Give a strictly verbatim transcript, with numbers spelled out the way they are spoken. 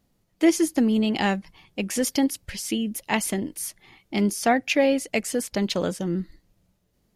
This is the meaning of "existence precedes essence" in Sartre's existentialism.